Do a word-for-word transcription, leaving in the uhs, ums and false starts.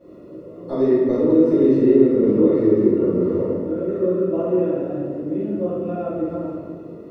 அதை பரிசீலனை செய்ய வேண்டும் என்று வலியுறுத்தி விட்டு வந்திருக்கிறோம். வந்து பாத்தீங்கன்னா மீன் பார்க்கலாம் அப்படின்னா